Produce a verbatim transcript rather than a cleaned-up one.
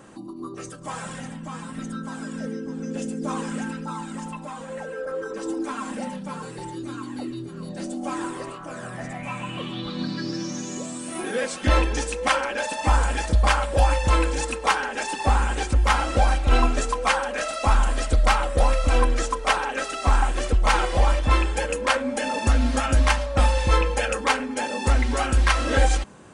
Let's go, it's the fire, that's the fire, that's the fire, boy. It's the fire, that's the fire, that's the fire, boy. It's the fire, that's the fire, that's the fire, boy. It's the fire, that's the fire, that's the fire, boy. Better run, better run, run. Uh, better run, better run, run. Let's